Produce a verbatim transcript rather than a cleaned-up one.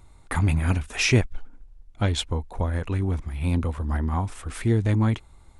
coming out of the ship. I spoke quietly with my hand over my mouth for fear they might